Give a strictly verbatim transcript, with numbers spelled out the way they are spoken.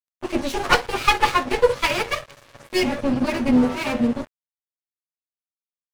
ممكن تشوف اكتر حد حبيته في حياتك سابك لمجرد انه تعب من